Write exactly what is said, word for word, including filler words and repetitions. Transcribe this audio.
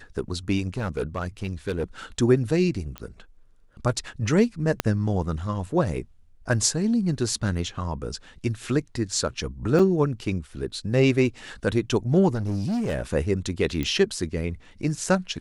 that was being gathered by King Philip to invade England. But Drake met them more than halfway, and sailing into Spanish harbours inflicted such a blow on King Philip's navy that it took more than a year for him to get his ships again in such